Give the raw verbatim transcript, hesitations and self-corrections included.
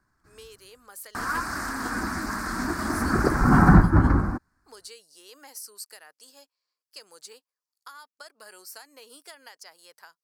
میرے مسئلے مجھے یہ محسوس کراتی ہے کہ مجھے آپ پر بھروسہ نہیں کرنا چاہیے تھا۔